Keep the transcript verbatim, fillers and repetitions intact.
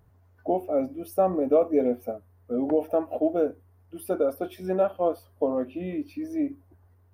گفت از دوستم مداد گرفتم. به او گفتم خوبه؟ دوست از تو چیزی نخواست؟ خوراکی چیزی؟